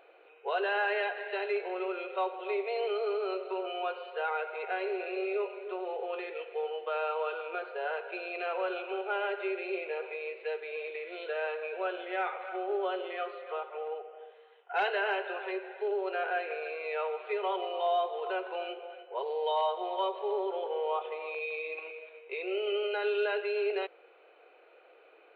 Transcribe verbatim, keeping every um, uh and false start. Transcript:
ولا يأتل أولو الفضل منكم والسعة أن يؤتوا أولي القربى والمساكين والمهاجرين في سبيل الله وليعفوا وليصفحوا ألا تحبون أن يغفر الله لكم والله غفور رحيم. إن الذين